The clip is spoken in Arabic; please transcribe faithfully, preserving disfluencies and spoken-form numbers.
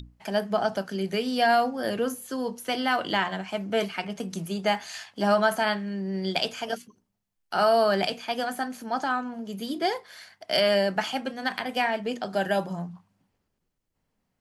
اكلات بقى تقليدية ورز وبسلة، لا انا بحب الحاجات الجديدة. اللي هو مثلا لقيت حاجة في اه لقيت حاجة مثلا في مطعم جديدة، أه بحب ان انا ارجع البيت اجربها.